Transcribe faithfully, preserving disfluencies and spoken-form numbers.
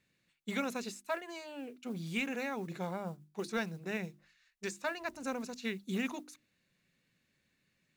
이거는 사실 스탈린을 좀 이해를 해야 우리가 볼 수가 있는데 이제 스탈린 같은 사람은 사실 일국